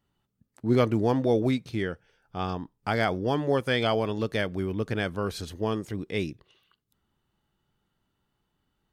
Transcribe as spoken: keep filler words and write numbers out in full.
we're going to do one more week here. Um, I got one more thing I want to look at. We were looking at verses one through eight.